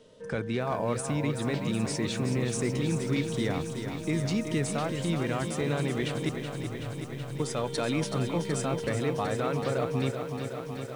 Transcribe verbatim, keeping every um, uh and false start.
कर दिया और सीरीज में तीन से शून्य से क्लीन स्वीप किया। इस जीत के साथ ही विराट सेना ने विश्व को सौ चालीस अंकों के साथ पहले पायदान पर अपनी